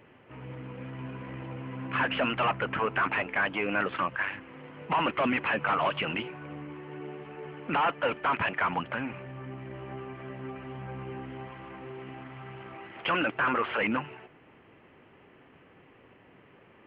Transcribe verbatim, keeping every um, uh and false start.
หากฉันตลับแต่เธอตามแผนการยืนนะลูกน้องกันบ้ามันต้องมีแผนการหล่อเฉียงนี้đã từ tam thành cả một thân trong lần tam rồi sấy nông